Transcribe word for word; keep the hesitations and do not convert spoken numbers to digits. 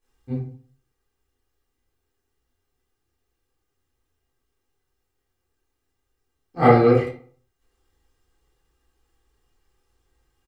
Mm. A ver.